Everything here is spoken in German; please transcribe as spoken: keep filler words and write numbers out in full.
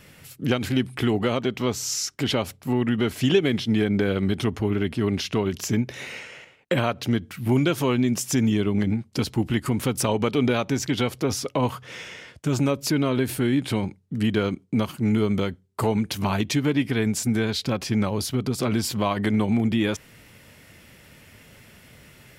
Jan-Philipp Kloger hat etwas geschafft, worüber viele Menschen hier in der Metropolregion stolz sind. Er hat mit wundervollen Inszenierungen das Publikum verzaubert und er hat es geschafft, dass auch das nationale Feuilleton wieder nach Nürnberg kommt. Weit über die Grenzen der Stadt hinaus wird das alles wahrgenommen und die ersten